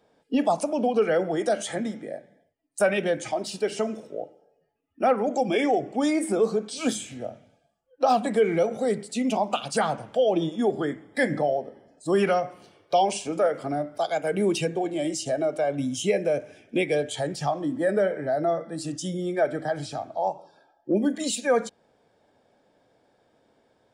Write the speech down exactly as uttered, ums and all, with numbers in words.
你把这么多的人围在城里边，在那边长期的生活，那如果没有规则和秩序啊，那这个人会经常打架的，暴力又会更高的。所以呢，当时的可能大概在六千多年以前呢，在李县的那个城墙里边的人呢，那些精英啊，就开始想了，哦，我们必须得要